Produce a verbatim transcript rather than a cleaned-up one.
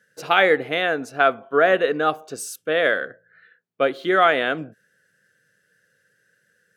Hired hands have bread enough to spare, but here I am